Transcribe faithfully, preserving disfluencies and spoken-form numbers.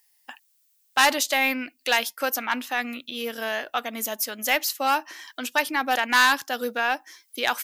Beide stellen gleich kurz am Anfang ihre Organisation selbst vor und sprechen aber danach darüber, wie auch